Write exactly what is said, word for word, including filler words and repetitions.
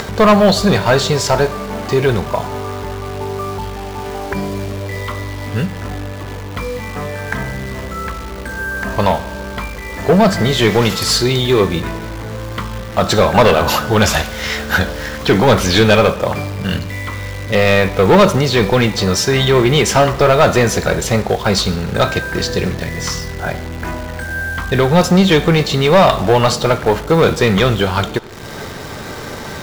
トラもうすでに配信されてるのか。ん？かな。ごがつにじゅうごにち水曜日。あ、違うわ、まだだ。ごめんなさい。今日ごがつじゅうしちだったわ。うん。えー、っと、ごがつにじゅうごにちの水曜日にサントラが全世界で先行配信が決定してるみたいです。はい。で、ろくがつにじゅうくにちにはボーナストラックを含む全よんじゅうはちきょく